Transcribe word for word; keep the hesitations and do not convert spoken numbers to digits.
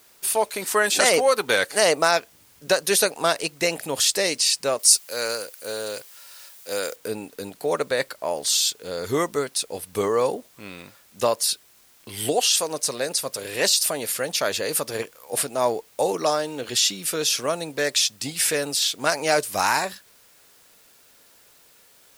fucking franchise nee, quarterback. Nee, maar, da, dus dat, maar ik denk nog steeds dat uh, uh, uh, een, een quarterback als uh, Herbert of Burrow... Hmm. dat los van het talent wat de rest van je franchise heeft... Wat er, of het nou O-line, receivers, running backs, defense... maakt niet uit waar...